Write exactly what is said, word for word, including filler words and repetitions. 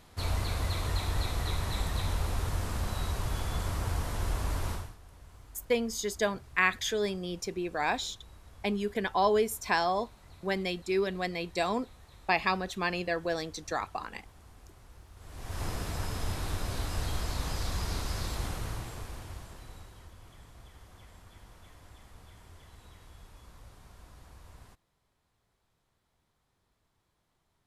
Things just don't actually need to be rushed, and you can always tell when they do and when they don't by how much money they're willing to drop on it.